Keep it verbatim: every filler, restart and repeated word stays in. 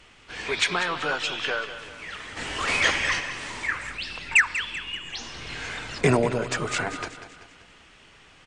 Which male verse will go? In order to attract